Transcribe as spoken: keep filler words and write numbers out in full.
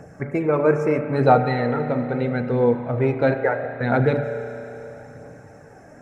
working hours से इतने ज़्यादा हैं ना कंपनी में, तो अभी कर क्या सकते हैं अगर